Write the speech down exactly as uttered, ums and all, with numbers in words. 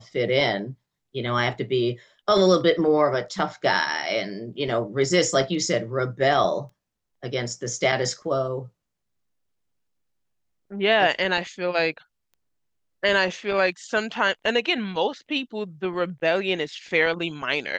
fit in. You know, I have to be a little bit more of a tough guy and, you know, resist, like you said, rebel against the status quo. Yeah, and I feel like and I feel like sometimes, and again, most people, the rebellion is fairly minor.